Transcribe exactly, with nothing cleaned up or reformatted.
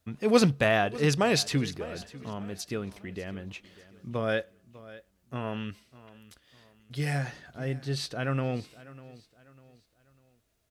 It wasn't bad. His minus two is good. Um, it's dealing three damage, but um, yeah, I just I don't know.